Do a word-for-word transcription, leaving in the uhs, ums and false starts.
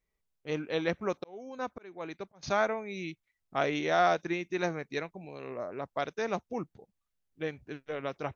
Él, él explotó una, pero igualito pasaron y ahí a Trinity les metieron como la, la parte de los pulpos. Le, le- la